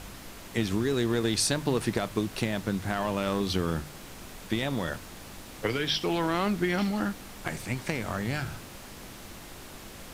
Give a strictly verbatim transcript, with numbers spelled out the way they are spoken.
is really, really simple if you got Boot Camp and Parallels or VMware. Are they still around, VMware? I think they are, yeah.